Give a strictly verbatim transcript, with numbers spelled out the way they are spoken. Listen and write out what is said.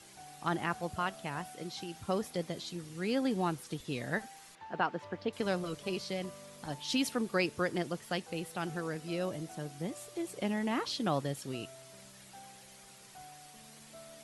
on Apple Podcasts, and she posted that she really wants to hear about this particular location. Uh, she's from Great Britain, it looks like, based on her review. And so this is international this week.